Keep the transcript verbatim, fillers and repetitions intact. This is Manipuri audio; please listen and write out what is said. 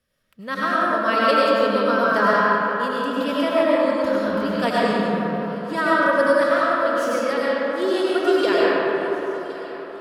ꯅꯍꯥꯛꯅ ꯃꯃꯥꯏ ꯂꯩꯈꯤꯕ ꯃꯃꯥꯡꯗ ꯏꯟꯗꯤꯀꯦꯇꯔ ꯑꯗꯨ ꯊꯝꯗ꯭ꯔꯤ ꯀꯔꯤꯒꯤꯅꯣ? ꯌꯥꯝꯗ꯭ꯔꯕꯗ ꯅꯍꯥꯛꯅ ꯃꯤꯡꯁꯦꯜꯗ ꯌꯦꯡꯕꯗꯤ ꯌꯥꯏ꯫